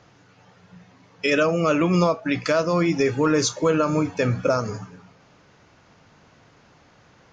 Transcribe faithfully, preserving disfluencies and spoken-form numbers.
Era un alumno aplicado y dejó la escuela muy temprano.